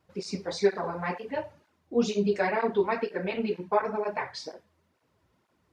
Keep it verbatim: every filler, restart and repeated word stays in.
Participació telemàtica us indicarà automàticament l'import de la taxa.